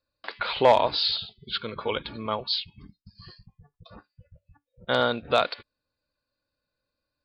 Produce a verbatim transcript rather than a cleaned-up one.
class. I'm just going to call it mouse, and that